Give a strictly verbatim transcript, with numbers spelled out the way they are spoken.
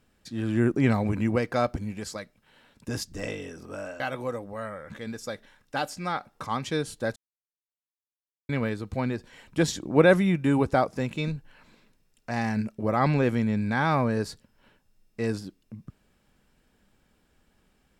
You're, you know, when you wake up and you're just like, this day is, uh, gotta go to work. And it's like, that's not conscious. That's, anyways, the point is just whatever you do without thinking. And what I'm living in now is, is